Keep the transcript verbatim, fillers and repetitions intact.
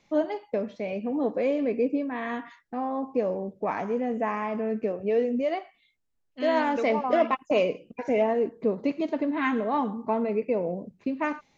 hơn ấy, kiểu sẽ không hợp với mấy cái phim mà nó kiểu quá gì là dài rồi kiểu nhiều tình tiết ấy. Ừ, Tức là đúng sẽ tức là rồi. bạn sẽ bạn sẽ là kiểu thích nhất là phim Hàn đúng không, còn mấy cái kiểu phim khác